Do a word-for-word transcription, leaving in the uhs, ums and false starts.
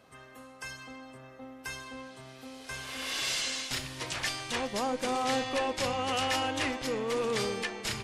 अभागा कपालीको